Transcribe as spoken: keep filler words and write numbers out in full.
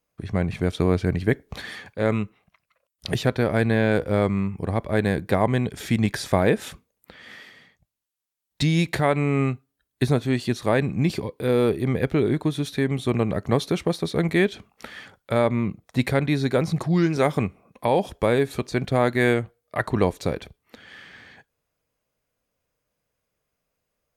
Ich meine, ich werfe sowas ja nicht weg. Ähm, ich hatte eine, ähm, oder habe eine Garmin Fenix fünf. Die kann, ist natürlich jetzt rein nicht äh, im Apple-Ökosystem, sondern agnostisch, was das angeht. Ähm, die kann diese ganzen coolen Sachen auch bei vierzehn Tage Akkulaufzeit.